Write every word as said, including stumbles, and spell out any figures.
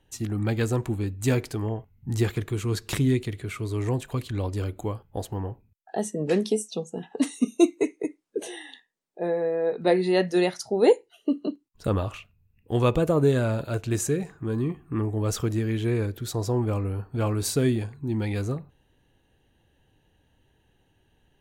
Si le magasin pouvait directement dire quelque chose, crier quelque chose aux gens, tu crois qu'il leur dirait quoi en ce moment ? Ah, c'est une bonne question, ça. euh, bah, j'ai hâte de les retrouver. Ça marche. On va pas tarder à, à te laisser, Manu. Donc on va se rediriger euh, tous ensemble vers le, vers le seuil du magasin.